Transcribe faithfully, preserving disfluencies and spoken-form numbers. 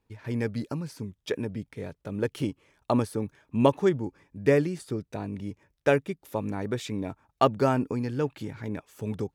ꯍꯩꯅꯕꯤ ꯑꯃꯁꯨꯡ ꯆꯠꯅꯕꯤ ꯀꯌꯥ ꯇꯝꯂꯛꯈꯤ ꯑꯃꯁꯨꯡ ꯃꯈꯣꯏꯕꯨ ꯗꯦꯜꯂꯤ ꯁꯨꯜꯇꯥꯟꯒꯤ ꯇꯔꯀꯤꯛ ꯐꯝꯅꯥꯏꯕꯁꯤꯡꯅ ꯑꯐꯒꯥꯟ ꯑꯣꯏꯅ ꯂꯧꯈꯤ ꯍꯥꯏꯅ ꯐꯣꯡꯗꯣꯛ